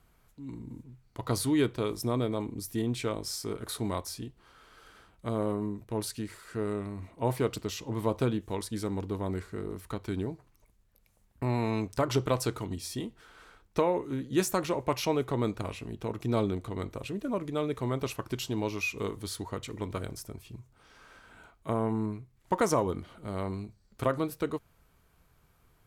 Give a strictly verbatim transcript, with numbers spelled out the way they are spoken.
pokazuje te znane nam zdjęcia z ekshumacji polskich ofiar, czy też obywateli polskich zamordowanych w Katyniu. Także pracę komisji, to jest także opatrzony komentarzem i to oryginalnym komentarzem. I ten oryginalny komentarz faktycznie możesz wysłuchać, oglądając ten film. Um, pokazałem um, fragment tego